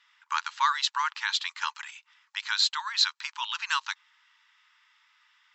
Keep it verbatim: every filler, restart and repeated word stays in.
by the Far East Broadcasting Company, because stories of people living out the